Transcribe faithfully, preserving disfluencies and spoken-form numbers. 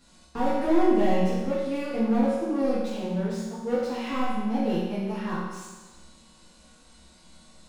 I am going then to put you in one of the mood chambers, of which I have many in the house.